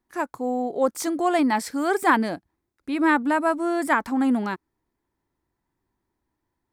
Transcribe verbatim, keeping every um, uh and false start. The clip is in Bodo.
साखाखौ अ'ट्सजों गलायना सोर जानो? बे माब्लाबाबो जाथावनाय नङा!